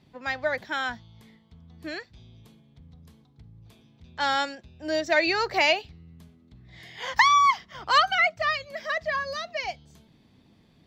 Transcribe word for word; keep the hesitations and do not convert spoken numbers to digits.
for my work, huh? Hmm? Um, Luz, are you okay? Ah! Oh my Titan Hunter, I love it!